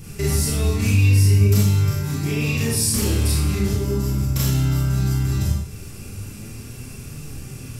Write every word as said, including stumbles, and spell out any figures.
It's so easy for me to slip to you.